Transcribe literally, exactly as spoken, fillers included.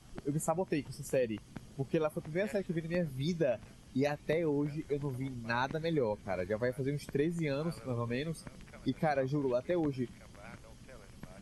eu me sabotei com essa série. Porque ela foi a primeira série que eu vi na minha vida. E até hoje eu não vi nada melhor, cara. Já vai fazer uns treze anos, mais ou menos. E, cara, juro, até hoje...